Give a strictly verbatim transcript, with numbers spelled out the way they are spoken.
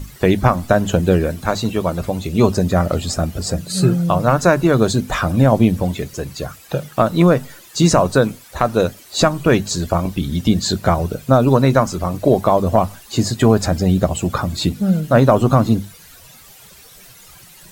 肥胖单纯的人，他心血管的风险又增加了 百分之二十三。 是好，然后再来第二个是糖尿病风险增加。对啊、呃，因为肌少症它的相对脂肪比一定是高的，那如果内脏脂肪过高的话，其实就会产生胰岛素抗性。嗯，那胰岛素抗性